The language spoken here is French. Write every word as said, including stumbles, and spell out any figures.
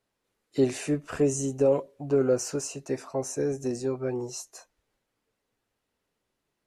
Il fut président de la Société française des urbanistes.